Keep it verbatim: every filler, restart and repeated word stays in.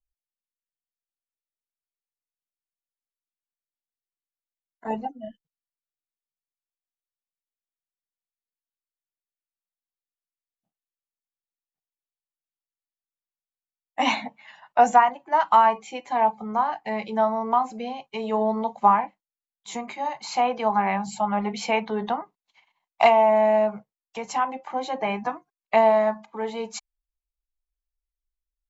Öyle mi? Özellikle I T tarafında e, inanılmaz bir e, yoğunluk var. Çünkü şey diyorlar, en son öyle bir şey duydum. Ee, geçen bir projedeydim. Ee, proje için